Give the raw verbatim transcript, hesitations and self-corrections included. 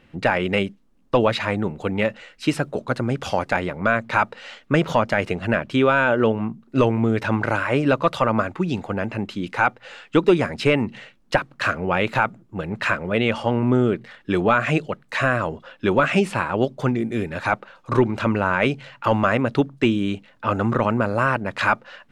ใจในตัวชายหนุ่มคนนี้ชิซาโกะก็จะไม่พอใจอย่างมากครับไม่พอใจถึงขนาดที่ว่าลงลงมือทำร้ายแล้วก็ทรมานผู้หญิงคนนั้นทันทีครับยกตัวอย่างเช่นจับขังไว้ครับเหมือนขังไว้ในห้องมืดหรือว่าให้อดข้าวหรือว่าให้สาวกคนอื่นๆนะครับรุมทำร้ายเอาไม้มาทุบตีเอาน้ำร้อนมาลาดนะครับ